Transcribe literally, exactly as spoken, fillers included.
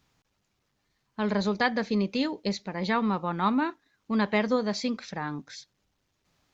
El resultat definitiu és per a Jaume Bonhome una pèrdua de cinc francs.